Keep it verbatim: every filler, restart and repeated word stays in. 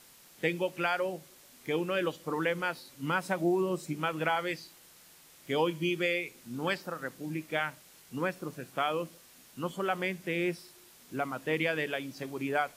tengo claro que uno de los problemas más agudos y más graves que hoy vive nuestra República, nuestros estados, no solamente es la materia de la inseguridad,